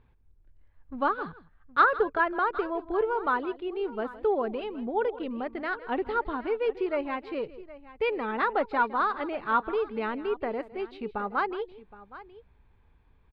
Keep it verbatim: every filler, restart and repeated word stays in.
વાહ! આ દુકાનમાં તેઓ પૂર્વ માલિકીની વસ્તુઓને મૂળ કિંમતના અડધા ભાવે વેચી રહ્યા છે. તે નાણાં બચાવવા અને આપણી જ્ઞાનની તરસને છીપાવવાની